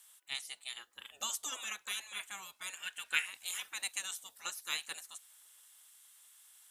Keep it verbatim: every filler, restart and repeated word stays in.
ऐसे किया जाता है। दोस्तों हमारा काइनमास्टर ओपन हो चुका है। यहाँ पे देखिए दोस्तों प्लस का आइकन, इसको